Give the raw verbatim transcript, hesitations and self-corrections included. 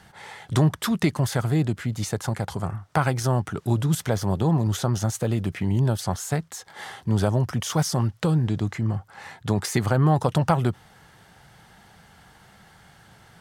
Donc tout est conservé depuis dix-sept cent quatre-vingts. Par exemple, au douze Place Vendôme, où nous sommes installés depuis mille neuf cent sept, nous avons plus de soixante tonnes de documents. Donc c'est vraiment, quand on parle de